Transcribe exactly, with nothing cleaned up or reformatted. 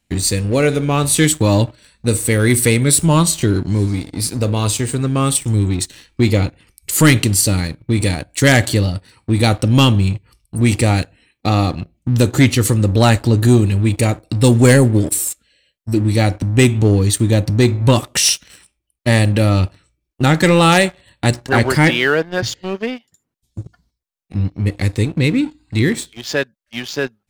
And what are the monsters? Well, the very famous monster movies, the monsters from the monster movies. We got Frankenstein, we got Dracula, we got the Mummy, we got um, the creature from the Black Lagoon, and we got the werewolf. We got the big boys, we got the big bucks. And uh, not gonna lie, I, there I were kind deer in this movie. I think maybe deers. You said you said